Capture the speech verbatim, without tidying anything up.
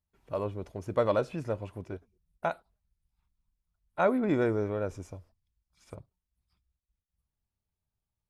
Pardon, je me trompe. C'est pas vers la Suisse, la Franche-Comté. Ah, ah oui, oui, oui, oui, voilà, c'est ça. C'est ça.